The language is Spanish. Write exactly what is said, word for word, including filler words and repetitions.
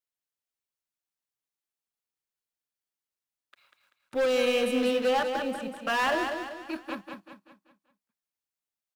Pues mi idea principal